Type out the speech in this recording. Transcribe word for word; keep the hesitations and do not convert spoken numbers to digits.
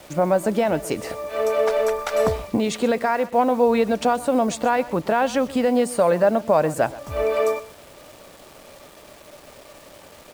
Vama za genocid. Niški lekari ponovo u jednočasovnom štrajku traže ukidanje solidarnog poreza.